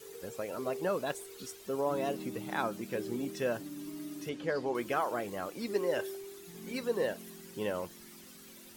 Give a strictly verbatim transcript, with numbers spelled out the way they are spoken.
And it's like, I'm like, no, that's just the wrong attitude to have, because we need to take care of what we got right now. Even if, even if, you know,